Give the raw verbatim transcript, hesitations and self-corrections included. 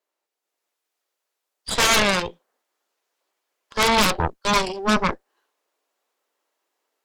ใช่ใช่ก็เลยคิดว่าแบบ